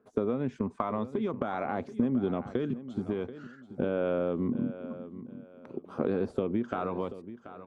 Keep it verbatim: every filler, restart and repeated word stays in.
زدنشون فرانسه یا برعکس نمیدونم، خیلی چیز حسابی قراقاتی.